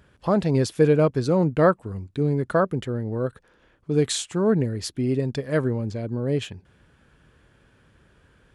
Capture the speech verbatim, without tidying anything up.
Ponting has fitted up his own darkroom, doing the carpentering work with extraordinary speed and to everyone's admiration.